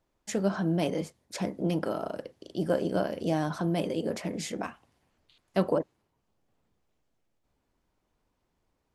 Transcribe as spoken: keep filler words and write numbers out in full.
是个很美的城，那个一个一个也很美的一个城市吧。那国